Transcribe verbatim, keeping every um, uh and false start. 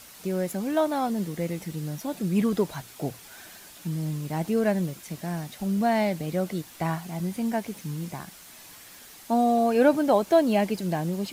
라디오에서 흘러나오는 노래를 들으면서 좀 위로도 받고, 저는 이 라디오라는 매체가 정말 매력이 있다라는 생각이 듭니다. 어, 여러분도 어떤 이야기 좀 나누고 싶어요?